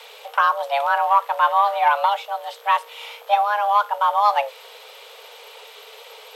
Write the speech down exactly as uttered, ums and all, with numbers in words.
problems. They want to walk above all your emotional distress. They want to walk above all the